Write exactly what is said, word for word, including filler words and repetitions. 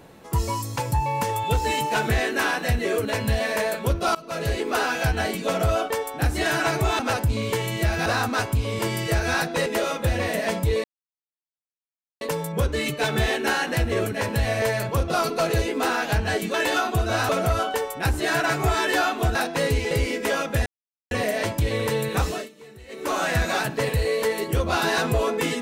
Mutikamena nene unene mutongoria imaga na igoro na ciaragwa makiaga makiaga tethio mbere aingi. Mutikamena nene unene mutongoria imaga na igoro muthagoro na ciaragwa rio muthateithio mbere aingi. Kamoingi nikoyaga ndiri nyumba ya mumi